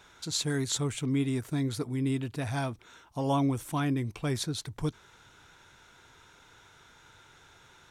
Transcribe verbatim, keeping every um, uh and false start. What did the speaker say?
necessary social media things that we needed to have, along with finding places to put